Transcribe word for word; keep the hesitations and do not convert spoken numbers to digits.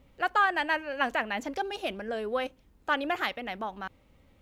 แล้วตอนนั้นหลังจากนั้นฉันก็ไม่เห็นมันเลยเว้ยตอนนี้มันหายไปไหนบอกมา